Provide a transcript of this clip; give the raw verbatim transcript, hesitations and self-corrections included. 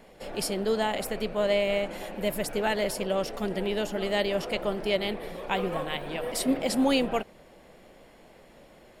Y sin duda este tipo de, de festivales y los contenidos solidarios que contienen ayudan a ello. Es, es muy importante.